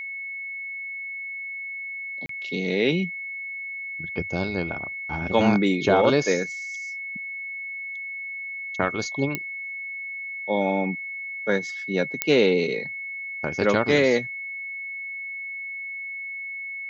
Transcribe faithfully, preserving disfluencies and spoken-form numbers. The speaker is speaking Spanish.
Ok. A ver qué tal de la Con barba. Charles, bigotes. Charles Plin, O, pues fíjate que parece creo Charles. que